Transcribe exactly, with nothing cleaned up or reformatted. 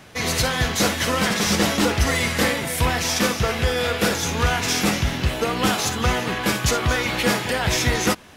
It's time to crash the creeping flesh of the nervous rash. The last man to make a dash is